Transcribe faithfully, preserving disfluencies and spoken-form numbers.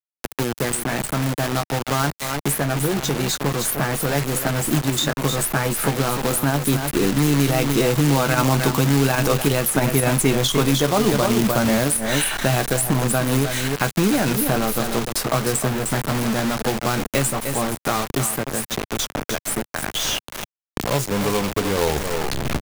végeznek a mindennapokban, hiszen a bölcsödés korosztálytól egészen az idősebb korosztályig foglalkoznak. Itt némileg humorral mondtuk, hogy nullától kilencvenkilenc éves korig, de valóban így van ez, lehet ezt mondani. Hát milyen feladatot ad ez önöknek a mindennapokban ez a fajta összetettség és komplexitás? Azt gondolom, hogy a